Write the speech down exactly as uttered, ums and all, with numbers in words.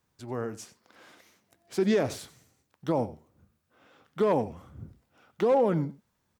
His words. He said, yes, go. Go. Go and